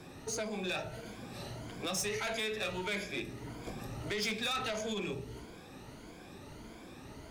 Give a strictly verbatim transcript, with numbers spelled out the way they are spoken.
نصحهم له نصيحة أبو بكر بيجيك لا تخونوا